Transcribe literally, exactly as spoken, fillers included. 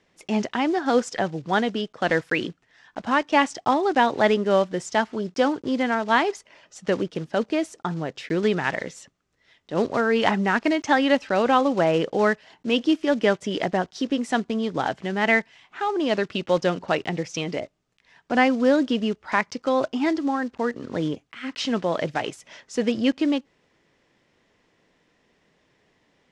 and I'm the host of Wanna Be Clutter-Free, a podcast all about letting go of the stuff we don't need in our lives so that we can focus on what truly matters. Don't worry, I'm not going to tell you to throw it all away or make you feel guilty about keeping something you love, no matter how many other people don't quite understand it. But I will give you practical and, more importantly, actionable advice so that you can make